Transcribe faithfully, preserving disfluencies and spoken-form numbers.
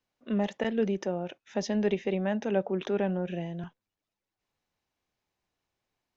Martello di Thor, facendo riferimento alla cultura norrena.